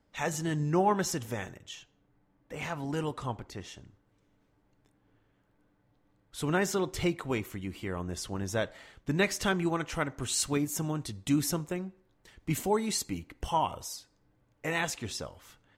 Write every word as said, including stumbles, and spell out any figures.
has an enormous advantage. They have little competition. So a nice little takeaway for you here on this one is that the next time you want to try to persuade someone to do something, before you speak, pause and ask yourself,